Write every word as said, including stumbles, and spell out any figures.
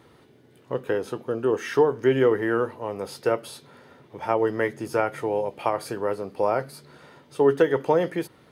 Okay, so we're going to do a short video here on the steps of how we make these actual epoxy resin plaques. So we take a plain piece